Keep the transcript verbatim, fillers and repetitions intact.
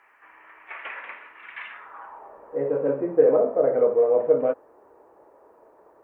Este es el sistema para que lo puedan observar.